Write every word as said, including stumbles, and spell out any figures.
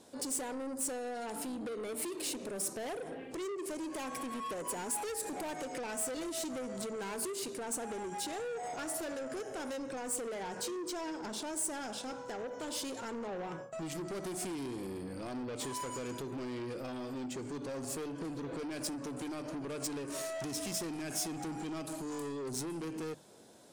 Ci se anunță a fi benefic și prosper prin diferite activități. Astăzi, cu toate clasele și de gimnaziu și clasa de liceu, astfel încât avem clasele a cincea, a șasea, a șaptea, a opta și a noua. Nici nu poate fi anul acesta care tocmai a început altfel, pentru că ne-ați întâmpinat cu brațele deschise, ne-ați întâmpinat cu zâmbete.